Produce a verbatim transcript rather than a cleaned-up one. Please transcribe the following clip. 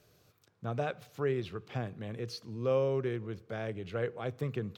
Now that phrase, repent, man, it's loaded with baggage, right? I think in